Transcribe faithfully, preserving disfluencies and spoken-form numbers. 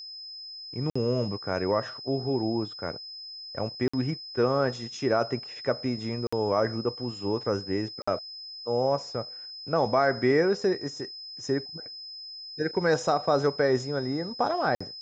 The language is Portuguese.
E no ombro, cara, eu acho horroroso, cara. É um pelo irritante de tirar, tem que ficar pedindo ajuda pros outros às vezes pra... Nossa. Não, barbeiro, se, se, se ele, come- se ele começar a fazer o pezinho ali, não para mais.